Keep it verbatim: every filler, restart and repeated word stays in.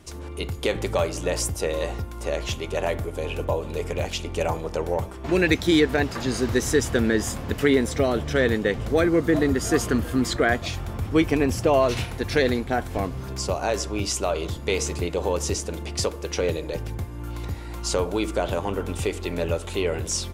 It gave the guys less to, to actually get aggravated about, and they could actually get on with their work. One of the key advantages of this system is the pre-installed trailing deck. While we're building the system from scratch, we can install the trailing platform. So as we slide, basically the whole system picks up the trailing deck. So we've got one hundred fifty mil of clearance.